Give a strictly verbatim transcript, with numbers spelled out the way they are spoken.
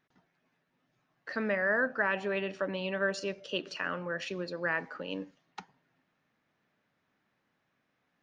Kammerer graduated from the University of Cape Town, where she was a rag queen.